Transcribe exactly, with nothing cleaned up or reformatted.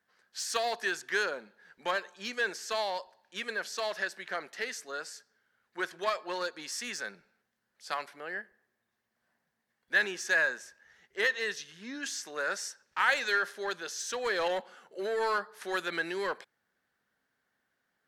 Salt is good, but even salt, even if salt has become tasteless, with what will it be seasoned? Sound familiar? Then he says, it is useless either for the soil or for the manure.